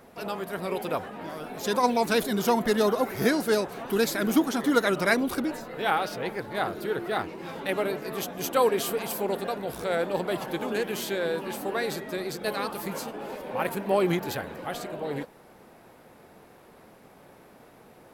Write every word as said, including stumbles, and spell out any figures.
En dan weer terug naar Rotterdam. Zuid-Anland heeft in de zomerperiode ook heel veel toeristen en bezoekers natuurlijk uit het Rijnmondgebied. Ja, zeker. Ja, natuurlijk. Ja. Nee, maar dus de Stone is, is voor Rotterdam nog, uh, nog een beetje te doen. Hè? Dus, uh, dus voor mij is het, uh, is het net aan te fietsen. Maar ik vind het mooi om hier te zijn. Hartstikke mooi om hier.